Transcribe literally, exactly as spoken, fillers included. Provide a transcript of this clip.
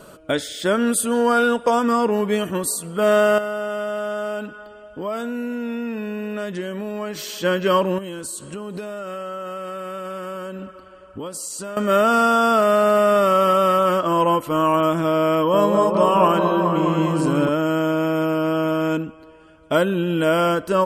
الشمس والقمر بحسبان والنجم والشجر يسجدان والسماء رفعها ووضع الميزان ألا